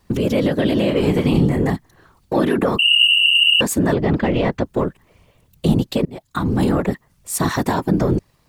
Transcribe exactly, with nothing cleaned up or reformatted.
വിരലുകളിലെ വേദനയിൽ നിന്ന് ഒരു ഡോക്ടർ നൽകാൻ കഴിയാത്തപ്പോൾ എനിക്കെൻ്റെ അമ്മയോട് സഹതാപം തോന്നി.